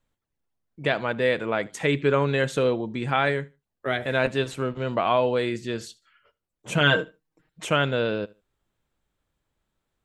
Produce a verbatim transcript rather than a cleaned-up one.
got my dad to like tape it on there so it would be higher. Right. And I just remember always just trying trying to